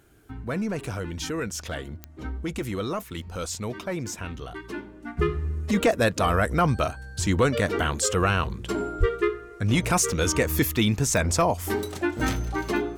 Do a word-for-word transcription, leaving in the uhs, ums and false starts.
When you make a home insurance claim, we give you a lovely personal claims handler. You get their direct number, so you won't get bounced around. And new customers get fifteen percent off.